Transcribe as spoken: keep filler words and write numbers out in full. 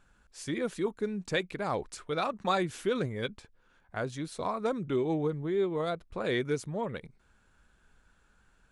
See if you can take it out without my filling it, as you saw them do when we were at play this morning."